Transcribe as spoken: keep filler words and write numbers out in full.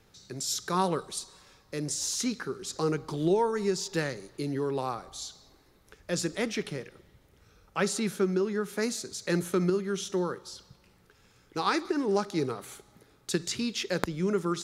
and scholars and seekers on a glorious day in your lives. As an educator, I see familiar faces and familiar stories. Now, I've been lucky enough to teach at the University